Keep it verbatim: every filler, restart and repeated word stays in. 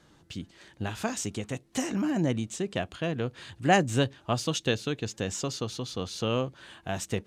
Puis l'affaire, c'est qu'elle était tellement analytique après, là. Vlad disait « Ah, ça, j'étais sûr que c'était ça, ça, ça, ça, ça. Euh, c'était